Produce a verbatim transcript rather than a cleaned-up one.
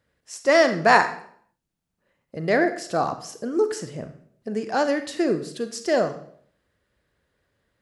Stand back!" And Eric stops and looks at him, and the other, too, stood still.